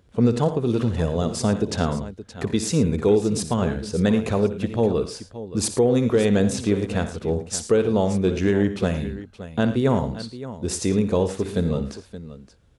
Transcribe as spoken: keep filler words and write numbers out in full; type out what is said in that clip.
From the top of a little hill outside the town could be seen the golden spires of many-colored cupolas, the sprawling grey immensity of the capital spread along the dreary plain, and beyond, the steely Gulf of Finland.